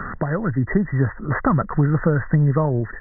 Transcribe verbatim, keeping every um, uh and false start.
biology teaches us that the stomach was the first thing evolved.